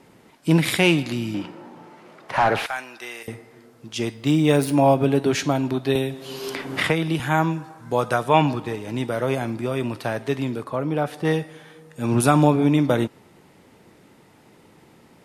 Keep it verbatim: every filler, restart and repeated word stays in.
این خیلی ترفند جدی از مقابل دشمن بوده، خیلی هم با دوام بوده، یعنی برای انبیای متعدد این به کار می رفته. امروز هم ما ببینیم برای